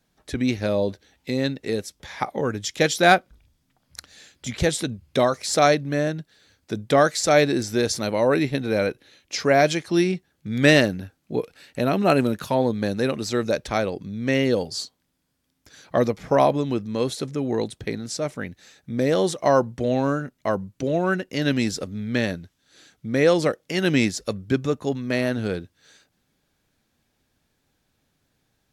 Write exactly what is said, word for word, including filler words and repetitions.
to be held in its power. Did you catch that? Did you catch the dark side, men? The dark side is this, and I've already hinted at it. Tragically, men, and I'm not even going to call them men. They don't deserve that title. Males are the problem with most of the world's pain and suffering. Males are born are born enemies of men. Males are enemies of biblical manhood.